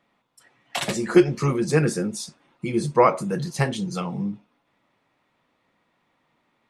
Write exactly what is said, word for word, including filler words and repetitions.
As he couldn't prove his innocence, he was brought to the detention zone.